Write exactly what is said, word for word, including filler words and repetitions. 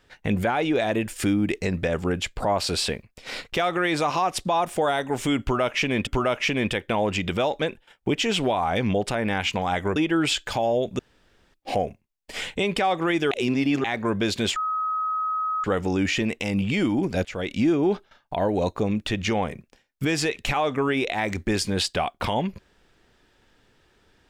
and value-added food and beverage processing. Calgary is a hotspot for agri-food production and production and technology development, which is why multinational agri leaders call the home. In Calgary, there is a leading agribusiness revolution, and you, that's right, you, are welcome to join. Visit calgary ag business dot com